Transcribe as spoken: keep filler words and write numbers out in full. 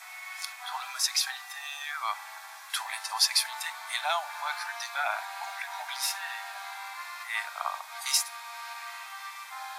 autour de l'homosexualité, euh, autour de l'hétérosexualité. Et là, on voit que le débat a complètement glissé et, et, euh, et